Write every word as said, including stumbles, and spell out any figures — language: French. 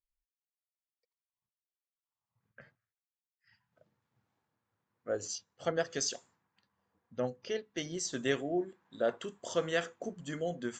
Vas-y. Première question. Dans quel pays se déroule la toute première Coupe du monde de